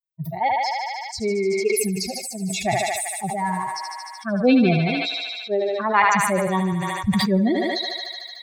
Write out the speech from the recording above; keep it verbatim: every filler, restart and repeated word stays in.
vet to get some tips and tricks about how we manage. I like to say that I'm in procurement,